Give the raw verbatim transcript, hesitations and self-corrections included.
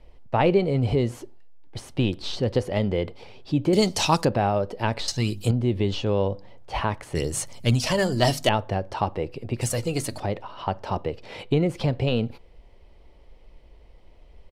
Biden, in his speech that just ended, he didn't talk about actually individual taxes, and he kind of left out that topic because I think it's a quite hot topic. In his campaign,